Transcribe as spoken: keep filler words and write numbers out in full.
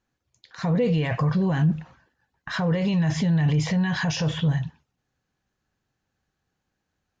Jauregiak, orduan, Jauregi Nazional izena jaso zuen.